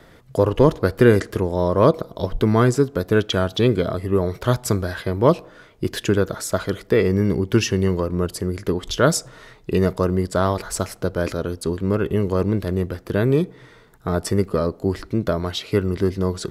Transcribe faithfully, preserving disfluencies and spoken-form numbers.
гуравдугаарт батарей хэлт рүүгээ ороод optimized battery charging хэрвээ унтраацсан байх юм бол идэвхжүүлээд асаах хэрэгтэй. Энэ нь өдөр шөнийн гормоор цэмгэлдэг учраас энэ гормыг заавал хасаалттай байлгаарай зөвлөмөр. Энэ горим нь таны батарейны цэник гүйлтэнд маш ихээр нөлөөлнө гэсэн